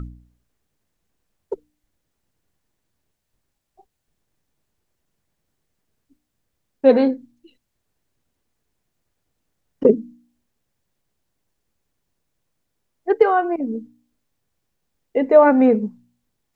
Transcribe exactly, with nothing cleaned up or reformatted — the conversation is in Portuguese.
Peraí. Eu tenho um amigo. Eu tenho um amigo.